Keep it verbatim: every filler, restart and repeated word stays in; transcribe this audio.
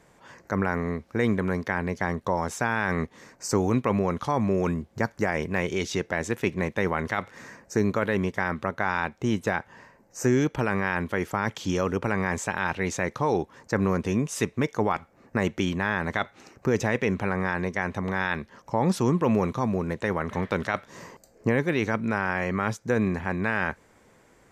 กำลังเร่งดำเนินการในการก่อสร้างศูนย์ประมวลข้อมูลยักษ์ใหญ่ในเอเชียแปซิฟิกในไต้หวันครับซึ่งก็ได้มีการประกาศที่จะซื้อพลังงานไฟฟ้าเขียวหรือพลังงานสะอาดรีไซเคิลจำนวนถึงสิบเมกะวัตต์ในปีหน้านะครับเพื่อใช้เป็นพลังงานในการทำงานของศูนย์ประมวลข้อมูลในไต้หวันของตนครับอย่างไรก็ดีครับนายมาสเดนฮันนา